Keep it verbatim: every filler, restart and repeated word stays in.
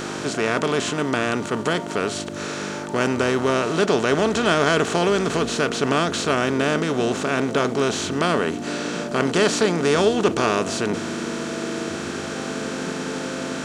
was the abolition of man for breakfast when they were little. They want to know how to follow in the footsteps of Mark Stein, Naomi Wolf, and Douglas Murray. I'm guessing the older paths in